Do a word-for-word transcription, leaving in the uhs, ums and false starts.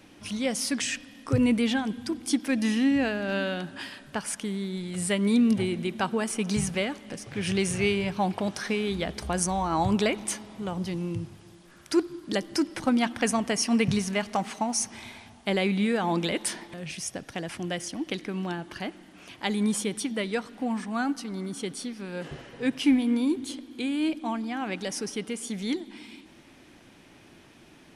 Lié à ceux que je connais déjà un tout petit peu de vue, euh, parce qu'ils animent des, des paroisses Église Verte, parce que je les ai rencontrés il y a trois ans à Anglette, lors d'une toute, la toute première présentation d'Église Verte en France. Elle a eu lieu à Anglette, euh, juste après la fondation, quelques mois après, à l'initiative d'ailleurs conjointe, une initiative euh, œcuménique et en lien avec la société civile.